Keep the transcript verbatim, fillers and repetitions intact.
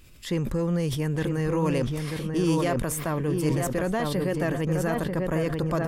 чым пэўныя гендерныя ролі. І я прадставлю ўдзельніц перадачы, гэта арганізатарка праекту «Под